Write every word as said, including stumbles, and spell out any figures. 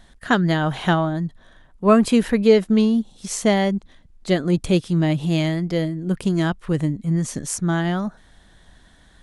"Come now, Helen, won't you forgive me?" he said, gently taking my hand and looking up with an innocent smile.